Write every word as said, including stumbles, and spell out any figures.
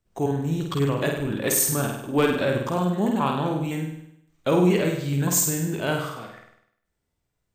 كوني قراءة الأسماء والأرقام والعناوين أو أي نص آخر.